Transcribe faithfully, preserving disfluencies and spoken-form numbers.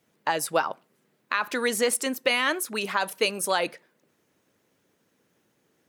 as well. After resistance bands, we have things like